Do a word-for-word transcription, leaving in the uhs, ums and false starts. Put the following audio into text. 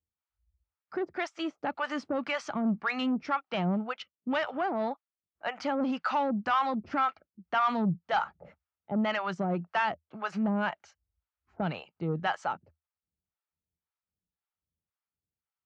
Chris Christie stuck with his focus on bringing Trump down, which went well until he called Donald Trump Donald Duck. And then it was like, that was not funny, dude. That sucked.